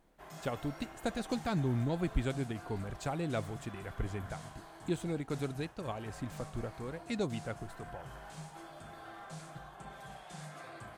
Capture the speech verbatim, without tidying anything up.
Ciao a tutti, state ascoltando un nuovo episodio del Commerciale La Voce dei Rappresentanti. Io sono Enrico Giorgetto, alias il Fatturatore, e do vita a questo podcast.